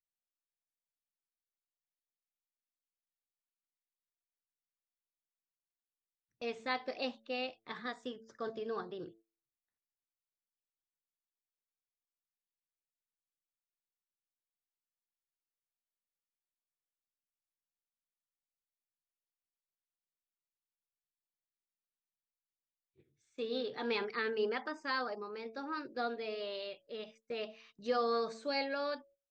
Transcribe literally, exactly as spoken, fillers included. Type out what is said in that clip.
Exacto, es que, ajá, sí, continúa, dime. Sí, a mí, a, a mí me ha pasado, hay momentos don- donde este, yo suelo